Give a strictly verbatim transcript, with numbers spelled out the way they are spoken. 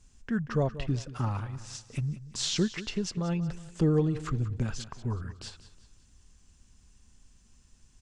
Victor dropped his eyes and searched his mind thoroughly for the best words.